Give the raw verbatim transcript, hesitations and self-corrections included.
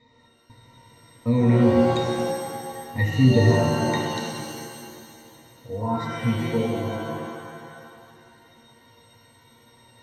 Oh no, I seem to have lost control.